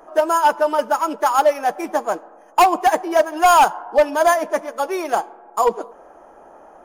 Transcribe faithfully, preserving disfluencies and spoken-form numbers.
السماء كما زعمت علينا كسفا، أو تأتي بالله والملائكة قبيلا، أو